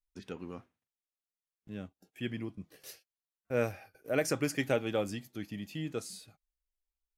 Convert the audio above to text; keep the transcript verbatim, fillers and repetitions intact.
sich darüber. Ja, vier Minuten. Äh, Alexa Bliss kriegt halt wieder einen Sieg durch D D T. Das